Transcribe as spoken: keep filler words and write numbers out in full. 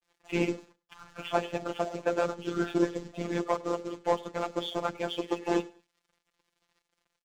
E fai sempre fatica ad raggiungere i suoi obiettivi quando il posto che la persona che ha sotto te